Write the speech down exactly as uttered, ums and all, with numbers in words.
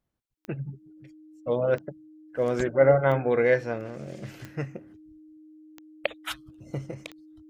Como, como si fuera una hamburguesa, ¿no?